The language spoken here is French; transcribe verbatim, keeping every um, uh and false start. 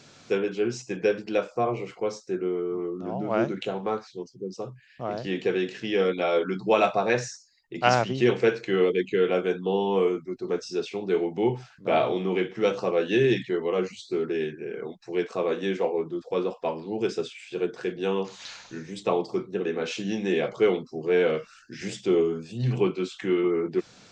T'avais déjà vu, c'était David Lafarge, je crois, c'était le, le Non, neveu ouais. de Karl Marx ou un truc comme ça, et Ouais. qui, qui avait écrit euh, la- Le droit à la paresse, et qui Ah expliquait oui, en fait qu'avec l'avènement euh, d'automatisation des robots, bah bah, oui. on n'aurait plus à travailler et que voilà, juste euh, les, les- on pourrait travailler genre deux trois heures par jour et ça suffirait très bien juste à entretenir les machines et après on pourrait euh, juste euh, vivre de ce que de